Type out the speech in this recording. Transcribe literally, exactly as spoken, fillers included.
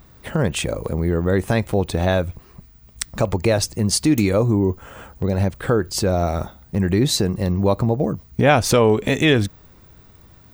current show. And we were very thankful to have a couple guests in studio who we're going to have Kurt uh, introduce and, and welcome aboard. Yeah, so it is